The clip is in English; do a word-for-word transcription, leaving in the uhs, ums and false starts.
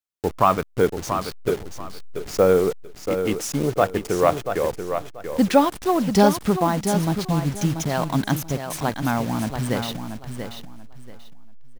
for private purposes. Private purposes. So, so it, it seems like it's a rush like job. A rush job. The draft law the does draft provide some much needed detail on aspects like marijuana possession.